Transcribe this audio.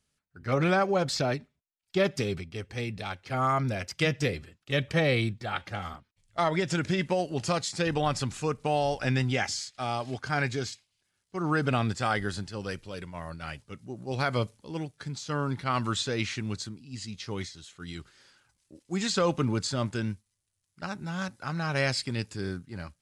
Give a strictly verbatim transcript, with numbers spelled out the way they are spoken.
or go to that website, get david get paid dot com. That's get david get paid dot com. All right, we get to the people. We'll touch the table on some football, and then, yes, uh, we'll kind of just put a ribbon on the Tigers until they play tomorrow night. But we'll have a, a little concerned conversation with some easy choices for you. We just opened with something. Not, not. I'm not asking it to, you know,